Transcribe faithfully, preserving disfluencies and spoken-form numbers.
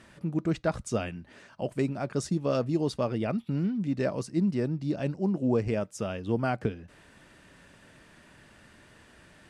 gut durchdacht sein. Auch wegen aggressiver Virusvarianten, wie der aus Indien, die ein Unruheherd sei, so Merkel.